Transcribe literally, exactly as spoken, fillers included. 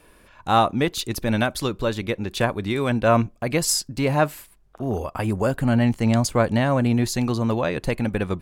Uh, Mitch, it's been an absolute pleasure getting to chat with you. And um, I guess, do you have, oh, are you working on anything else right now? Any new singles on the way or taking a bit of a